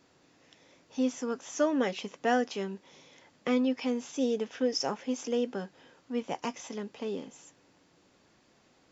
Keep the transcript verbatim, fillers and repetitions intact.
He's worked so much with Belgium, and you can see the fruits of his labour with their excellent players.